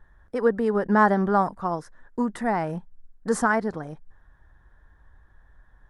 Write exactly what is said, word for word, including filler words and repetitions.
It would be what Madame Blanc calls outré, decidedly.